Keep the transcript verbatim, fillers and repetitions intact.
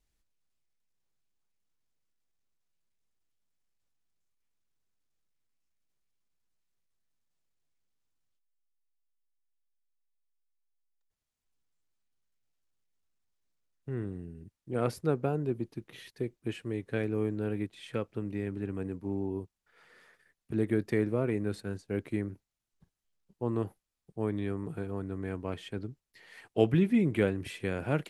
Hmm. Ya aslında ben de bir tık işte tek başıma hikayeli oyunlara geçiş yaptım diyebilirim. Hani bu Plague Tale var ya, Innocence Requiem, onu oynuyorum, e, oynamaya başladım. Oblivion gelmiş ya. Herkes